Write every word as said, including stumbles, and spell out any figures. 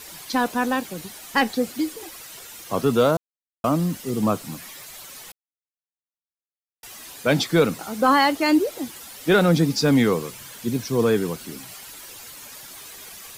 Çarparlar tabii. Herkes biz mi? Adı da An Irmak'mış. Ben çıkıyorum. Daha erken değil mi? Bir an önce gitsem iyi olur. Gidip şu olaya bir bakayım.